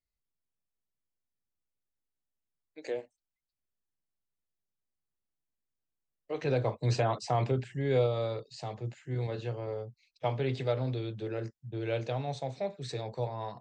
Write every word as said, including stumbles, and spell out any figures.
Ok. Ok, d'accord. Donc c'est un, c'est un peu plus, euh, c'est un peu plus, on va dire, euh, c'est un peu l'équivalent de, de l'al- de l'alternance en France ou c'est encore un,